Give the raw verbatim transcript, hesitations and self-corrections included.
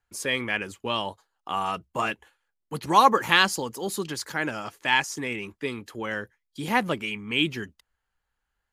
saying that as well. Uh, but with Robert Hassel, it's also just kind of a fascinating thing to where he had like a major